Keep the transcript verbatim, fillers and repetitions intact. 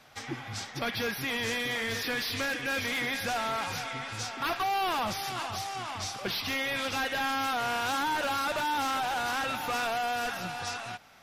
تا کسی چشمت نمیزد عباس کشکی القدر عبالفضل